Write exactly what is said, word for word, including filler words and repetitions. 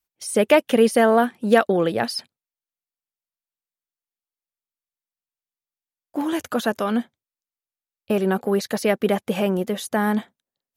sekä Grisella ja Uljas. Kuuletko sä ton? Elina kuiskasi ja pidätti hengitystään.